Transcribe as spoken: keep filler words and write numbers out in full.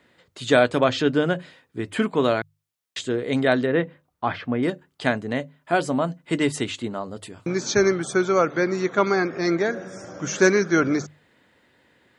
Ticarete başladığını ve Türk olarak aştığı engelleri aşmayı kendine her zaman hedef seçtiğini anlatıyor. Nietzsche'nin bir sözü var. Beni yıkamayan engel güçlenir diyor Nietzsche.